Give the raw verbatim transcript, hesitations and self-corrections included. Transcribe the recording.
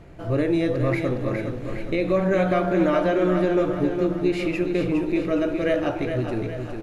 ধরে নিয়ে ধর্ষণ করেন। এই ঘটনা কাউকে না জানানোর জন্য ভুক্তভোগী শিশুকে হুমকি প্রদান করে আতিক হুজুর।